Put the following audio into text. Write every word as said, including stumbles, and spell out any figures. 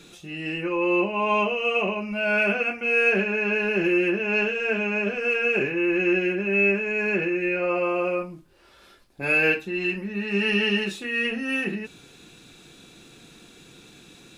meam, et imisi